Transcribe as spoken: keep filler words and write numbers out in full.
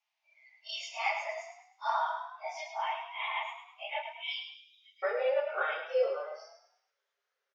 These cancers are classified as endocrine or endocrine tumors.